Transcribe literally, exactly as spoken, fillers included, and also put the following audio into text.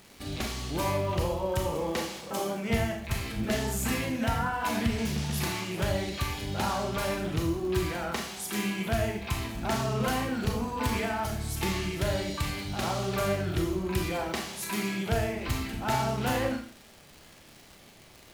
Wow, on je mezi námi, zpívej, aleluja, zpívej, aleluja, zpívej, aleluja, zpívej, aleluja.